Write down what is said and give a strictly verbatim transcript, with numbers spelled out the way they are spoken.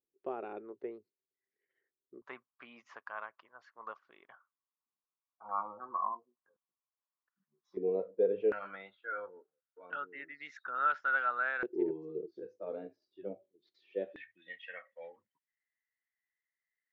parado, não tem, não tem pizza, cara, aqui na segunda-feira. Ah, normal. Segunda-feira, geralmente, eu... É o dia de descanso, né, da galera. Os restaurantes tiram, os chefes de cozinha tiram folga.